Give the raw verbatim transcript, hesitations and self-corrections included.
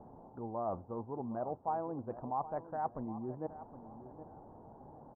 gloves. Those little metal filings that come off that crap when you're using it.